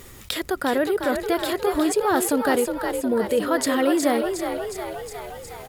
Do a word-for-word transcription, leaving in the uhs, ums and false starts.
କ୍ଷତକାରରେ ପ୍ରତ୍ୟାଖ୍ୟାତ ହୋଇଯିବା ଆଶଙ୍କାରେ ମୋ ଦେହ ଝାଳେଇ ଯାଏ।